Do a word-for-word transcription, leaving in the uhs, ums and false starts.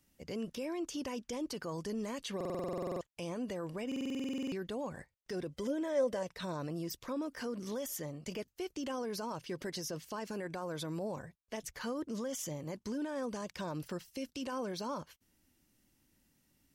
and guaranteed identical to natural, and they're ready to deliver your door. Go to Blue Nile dot com and use promo code LISTEN to get fifty dollars off your purchase of five hundred dollars or more. That's code LISTEN at Blue Nile dot com for fifty dollars off.